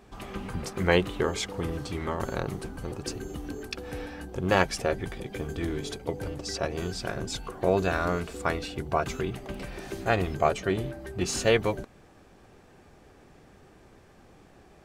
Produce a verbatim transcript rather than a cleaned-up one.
make your screen dimmer and open the T V. The next step you can do is to open the settings and scroll down to find here battery, and in battery disable